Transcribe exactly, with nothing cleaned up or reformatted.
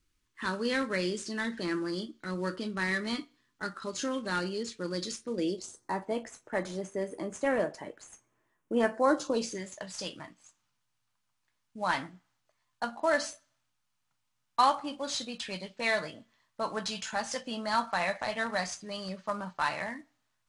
how we are raised in our family, our work environment, our cultural values, religious beliefs, ethics, prejudices, and stereotypes. We have four choices of statements. One, of course, all people should be treated fairly, but would you trust a female firefighter rescuing you from a fire?